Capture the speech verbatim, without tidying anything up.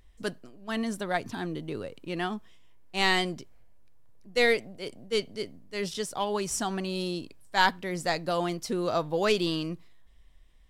but when is the right time to do it, you know? And there, th- th- th- there's just always so many factors that go into avoiding